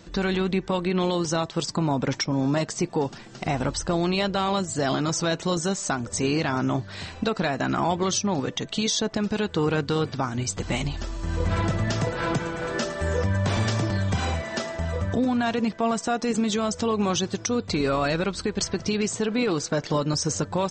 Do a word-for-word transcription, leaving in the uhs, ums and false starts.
Petoro ljudi poginulo u zatvorskom obračunu u Meksiku. Evropska unija dala zeleno svetlo za sankcije Iranu. Do kraja dana oblačno, uveče kiša, temperatura do dvanaest stepeni. U narednih pola sata između ostalog možete čuti o evropskoj perspektivi Srbije u svetlu odnosa sa Kosovom,